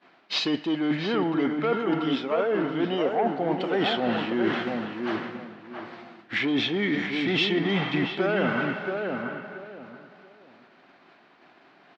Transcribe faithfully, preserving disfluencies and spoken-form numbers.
C'était le lieu où le peuple d'Israël venait rencontrer son Dieu. Jésus, Fils unique du Père,